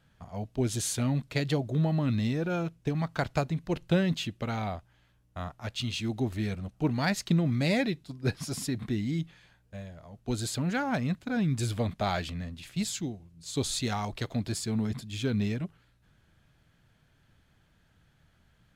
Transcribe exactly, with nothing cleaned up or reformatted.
a oposição quer, de alguma maneira, ter uma cartada importante para atingir o governo. Por mais que no mérito dessa C P I, é, a oposição já entra em desvantagem, né? Difícil dissociar o que aconteceu no oito de janeiro